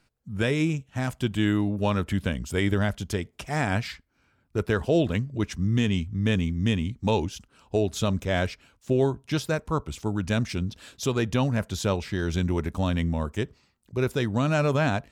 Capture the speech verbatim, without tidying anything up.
they have to do one of two things. They either have to take cash that they're holding, which many, many, many, most hold some cash for just that purpose, for redemptions, so they don't have to sell shares into a declining market. But if they run out of that,